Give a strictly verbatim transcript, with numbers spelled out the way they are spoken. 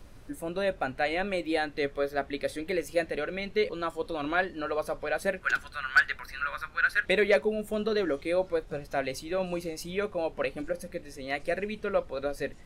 el fondo de pantalla mediante pues la aplicación que les dije anteriormente. Una foto normal no lo vas a poder hacer, con la foto normal de por sí no lo vas a poder hacer, pero ya con un fondo de bloqueo pues preestablecido muy sencillo, como por ejemplo este que te enseñé aquí arribito, lo podrás hacer.